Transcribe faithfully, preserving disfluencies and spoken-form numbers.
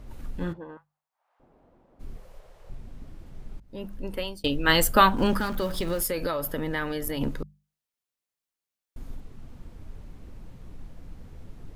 Uhum. En- Entendi. Mas qual um cantor que você gosta? Me dá um exemplo.